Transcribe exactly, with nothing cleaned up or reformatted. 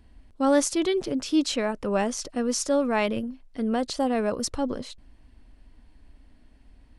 While a student and teacher at the West, I was still writing, and much that I wrote was published.